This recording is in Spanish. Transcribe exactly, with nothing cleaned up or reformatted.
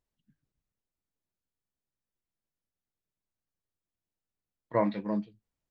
Pronto, pronto.